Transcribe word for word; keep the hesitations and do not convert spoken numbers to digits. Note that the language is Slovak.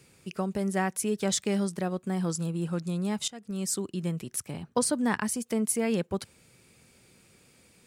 Kompenzácie ťažkého zdravotného znevýhodnenia však nie sú identické. Osobná asistencia je pod